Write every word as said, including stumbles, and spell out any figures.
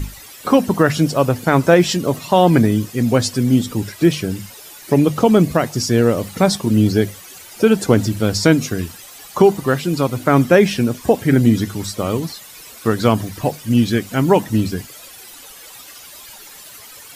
Chord progressions are the foundation of harmony in Western musical tradition, from the common practice era of classical music to the twenty-first century. Chord progressions are the foundation of popular musical styles, for example pop music and rock music.